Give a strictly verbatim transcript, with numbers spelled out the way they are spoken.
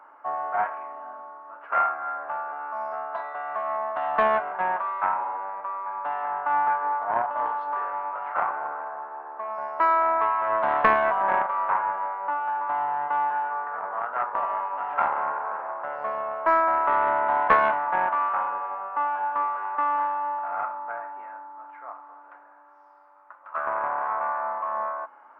back in Metropolis. Almost in Metropolis. Coming up on Metropolis. I'm back in Metropolis.